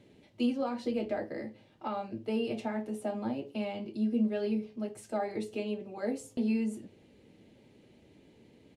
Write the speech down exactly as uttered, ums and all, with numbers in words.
These will actually get darker. Um, they attract the sunlight and you can really like scar your skin even worse. Use